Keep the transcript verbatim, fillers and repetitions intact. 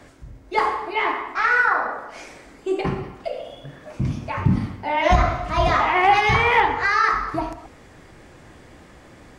Ja, ja. Auw. Ja. Ja. Ja. Ja. Ja.